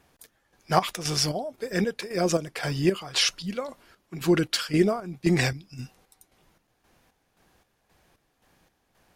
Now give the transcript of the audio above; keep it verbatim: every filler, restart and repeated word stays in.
Nach der Saison beendete er seine Karriere als Spieler und wurde Trainer in Binghamton.